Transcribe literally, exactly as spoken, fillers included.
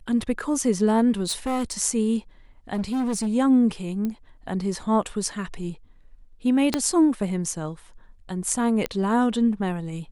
And because his land was fair to see, and he was a young king, and his heart was happy, he made a song for himself, and sang it loud and merrily.